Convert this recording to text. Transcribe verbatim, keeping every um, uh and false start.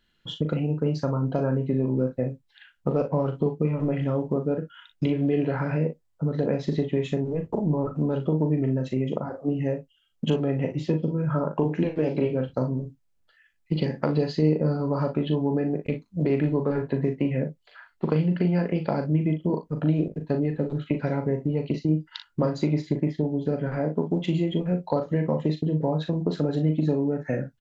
उसमें कहीं ना कहीं समानता लाने की जरूरत है। अगर औरतों को या महिलाओं को अगर लीव मिल रहा है, मतलब ऐसे सिचुएशन में, तो मर- मर्दों को भी मिलना चाहिए, जो आदमी है, जो मैन है। इससे तो मैं, हाँ, टोटली मैं एग्री करता हूँ। ठीक है, अब जैसे अ, वहाँ पे जो वुमेन एक बेबी को बर्थ देती है, तो कहीं ना कहीं यार एक आदमी भी तो अपनी तबीयत अगर उसकी खराब रहती है या किसी मानसिक स्थिति से वो गुजर रहा है, तो वो चीजें जो है कॉर्पोरेट ऑफिस में जो बॉस है उनको समझने की जरूरत है।